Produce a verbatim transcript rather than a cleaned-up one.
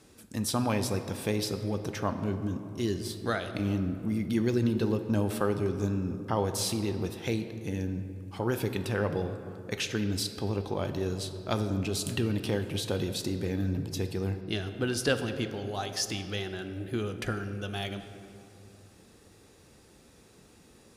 in some ways, like the face of what the Trump movement is. Right. And you, you really need to look no further than how it's seeded with hate and horrific and terrible extremist political ideas, other than just doing a character study of Steve Bannon in particular. Yeah, but it's definitely people like Steve Bannon who have turned the MAGA